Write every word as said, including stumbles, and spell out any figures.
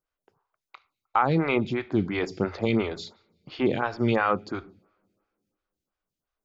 I need you to be spontaneous. He asked me out to